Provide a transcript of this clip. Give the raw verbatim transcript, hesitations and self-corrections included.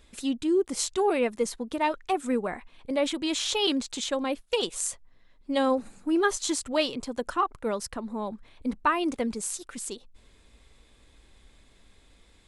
If you do, the story of this will get out everywhere, and I shall be ashamed to show my face. No, we must just wait until the cop girls come home and bind them to secrecy.